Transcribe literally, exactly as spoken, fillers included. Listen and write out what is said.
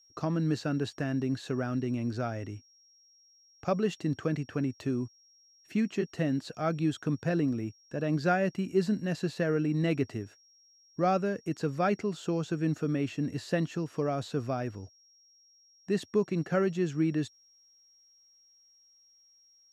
Common Misunderstandings Surrounding Anxiety. Published in twenty twenty-two, Future Tense argues compellingly that anxiety isn't necessarily negative. Rather, it's a vital source of information essential for our survival. This book encourages readers